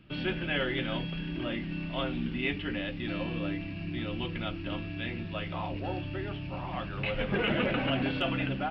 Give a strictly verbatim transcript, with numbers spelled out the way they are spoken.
Sitting there, you know, like on the internet, you know, like, you know, looking up dumb things like, oh, world's biggest frog or whatever. Like there's somebody in the back.